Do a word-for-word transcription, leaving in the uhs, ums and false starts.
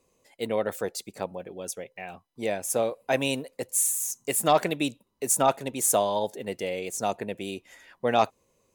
in order for it to become what it was right now. Yeah, so I mean, it's it's not going to be it's not going to be solved in a day. It's not going to be we're not